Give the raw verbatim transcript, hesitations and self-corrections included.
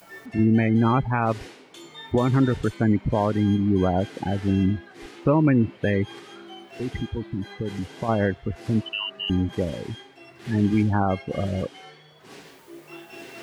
We may not have one hundred percent equality in the U S, as in so many states, gay people can still be fired for simply being gay. And we have uh,